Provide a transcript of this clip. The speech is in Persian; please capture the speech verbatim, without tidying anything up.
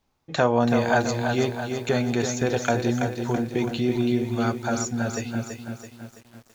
می‌توانی از یک گنگستر قدیمی پول بگیری و پس ندهی.